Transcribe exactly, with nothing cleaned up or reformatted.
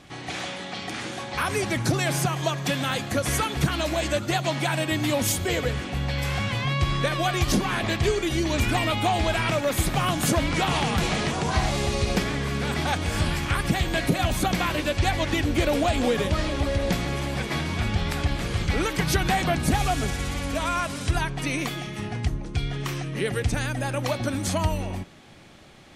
I need to clear something up tonight, because some kind of way the devil got it in your spirit that what he tried to do to you is going to go without a response from God. I came to tell somebody the devil didn't get away with it. Look at your neighbor, tell him, God blocked it every time that a weapon formed.